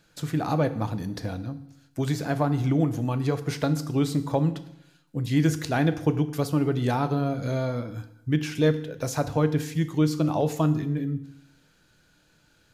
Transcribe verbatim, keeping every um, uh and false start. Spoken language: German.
zu viel Arbeit machen intern, ne? Wo es sich einfach nicht lohnt, wo man nicht auf Bestandsgrößen kommt und jedes kleine Produkt, was man über die Jahre äh, mitschleppt, das hat heute viel größeren Aufwand in, in